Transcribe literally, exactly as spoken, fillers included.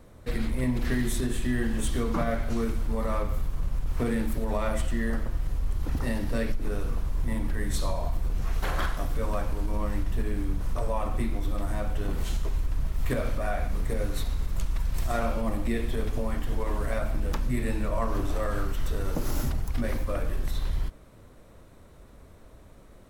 An increase this year, just go back with what I've put in for last year and take the increase off. I feel like we're going to, a lot of people's going to have to cut back because I don't want to get to a point to where we're having to get into our reserves to make budgets.